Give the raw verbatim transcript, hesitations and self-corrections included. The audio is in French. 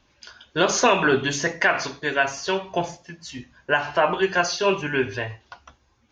L'ensemble de ces quatre opérations constitue la fabrication du levain.